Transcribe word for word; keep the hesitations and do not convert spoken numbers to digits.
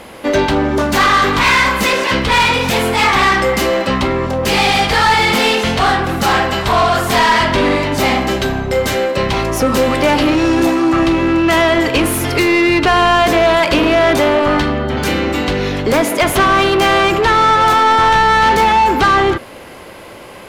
So hoch der Himmel ist über der Erde, lässt er seine Gnade walten.